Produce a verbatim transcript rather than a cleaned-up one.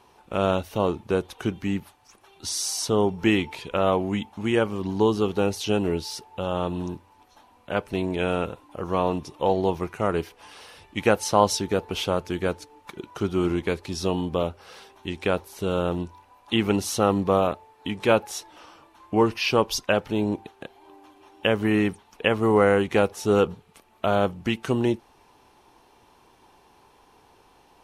uh, thought that could be so big. Uh, we we have loads of dance genres um, happening uh, around all over Cardiff. You got salsa, you got bachata, you got kuduro, you got kizomba, you got um, even samba. You got workshops happening every everywhere. You got uh, a big community.